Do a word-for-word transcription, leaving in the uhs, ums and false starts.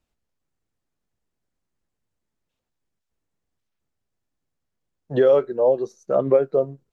Ja, genau, das ist der Anwalt dann.